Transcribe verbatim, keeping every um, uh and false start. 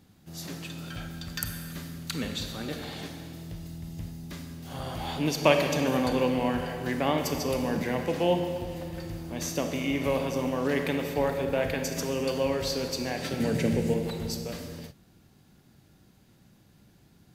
Signature letter. I managed to find it. Uh, on this bike I tend to run a little more rebound, so it's a little more jumpable. My Stumpy Evo has a little more rake in the fork, the back end sits a little bit lower, so it's naturally more jumpable than this. But